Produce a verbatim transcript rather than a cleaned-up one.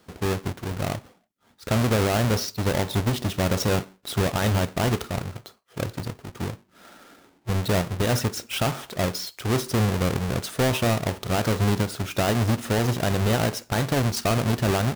Projektkultur gab. Es kann sogar sein, dass dieser Ort so wichtig war, dass er zur Einheit beigetragen hat, vielleicht dieser Kultur. Und ja, wer es jetzt schafft, als Touristin oder als Forscher auf dreitausend Meter zu steigen, sieht vor sich eine mehr als eintausendzweihundert Meter lange